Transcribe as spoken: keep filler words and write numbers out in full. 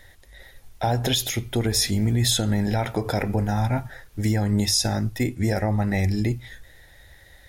Altre strutture simili sono in largo Carbonara, via Ognissanti, via Romanelli,